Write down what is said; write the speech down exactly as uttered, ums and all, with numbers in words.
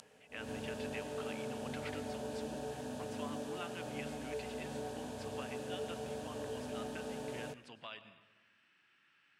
Er sicherte der Ukraine Unterstützung zu, und zwar so lange, wie es nötig ist, um zu verhindern, dass sie von Russland besiegt werden, so Biden.